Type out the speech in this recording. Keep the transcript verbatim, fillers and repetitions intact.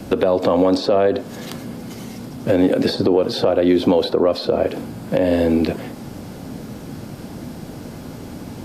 the belt on one side, and this is the what side I use most, the rough side. And